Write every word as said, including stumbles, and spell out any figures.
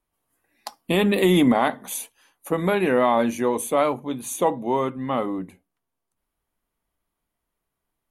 In Emacs, familiarize yourself with subword mode.